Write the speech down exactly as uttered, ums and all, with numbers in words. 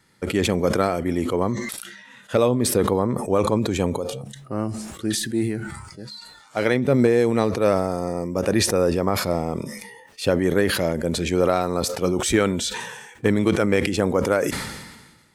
Aquí a Jaume quatre, a Billy Cobham. Hello, mister Cobham. Welcome to Jaume quatre. Uh, pleased to be here. Yes. Agraïm també un altre baterista de Yamaha, Xavi Reija, que ens ajudarà en les traduccions. Benvingut també aquí a Jaume quatre.